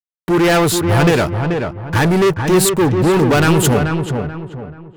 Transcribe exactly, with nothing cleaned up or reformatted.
पुर्याओस् भनेर हामीले त्यसको गुण बनाउँछौं।